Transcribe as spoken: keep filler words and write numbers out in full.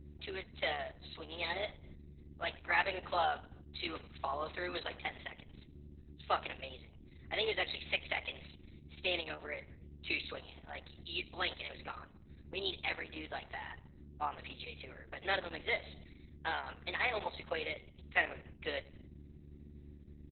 to it to swinging at it, like grabbing a club to follow through was like ten seconds. It's fucking amazing. I think it was actually six seconds standing over it to swing it. Like, you blink and it was gone. We need every dude like that on the P G A Tour, but none of them exist. Um, and I almost equate it kind of a good